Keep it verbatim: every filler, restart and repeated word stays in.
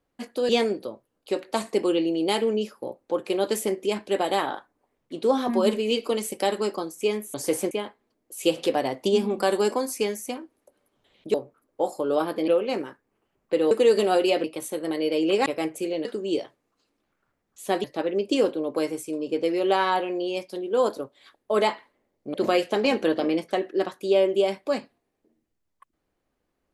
estoy viendo que optaste por eliminar un hijo porque no te sentías preparada y tú vas a poder Ujú, vivir con ese cargo de conciencia, no sé si si es que para ti es un ujú, cargo de conciencia, yo, ojo, lo vas a tener problemas, pero yo creo que no habría que hacer de manera ilegal, que acá en Chile no es tu vida. Sabes, está permitido, tú no puedes decir ni que te violaron, ni esto, ni lo otro. Ahora, en tu país también, pero también está el- la pastilla del día después.